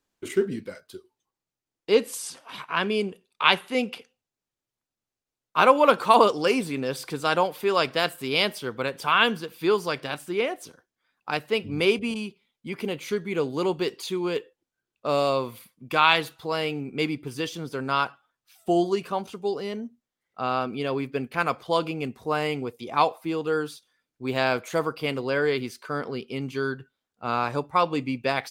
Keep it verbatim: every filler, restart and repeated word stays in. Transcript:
attribute that to? It's, I mean, I think, I don't want to call it laziness because I don't feel like that's the answer, but at times it feels like that's the answer. I think maybe you can attribute a little bit to it of guys playing maybe positions they're not fully comfortable in. Um, you know, we've been kind of plugging and playing with the outfielders. We have Trevor Candelaria. He's currently injured. Uh, he'll probably be back